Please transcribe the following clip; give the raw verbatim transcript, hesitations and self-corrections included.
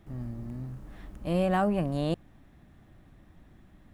อืมเอ๊ะแล้วอย่างนี้